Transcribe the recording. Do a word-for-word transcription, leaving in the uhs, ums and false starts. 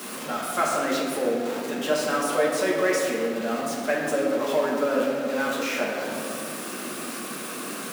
That fascinating form that just now swayed so gracefully in the dance bent over the horrid burden without a shudder.